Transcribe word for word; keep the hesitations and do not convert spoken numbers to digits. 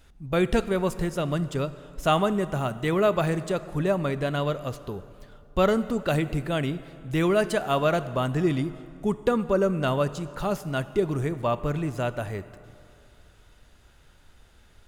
बैठक व्यवस्थेचा मंच सामान्यतः देवळाबाहेरच्या खुल्या मैदानावर असतो, परंतु काही ठिकाणी देवळाच्या आवारात बांधलेली कुट्टमपलम नावाची खास नाट्यगृहे वापरली जात आहेत.